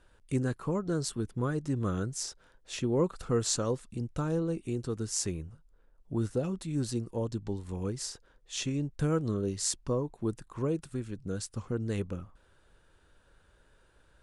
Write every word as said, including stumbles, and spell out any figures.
In accordance with my demands, she worked herself entirely into the scene. Without using audible voice, she internally spoke with great vividness to her neighbor.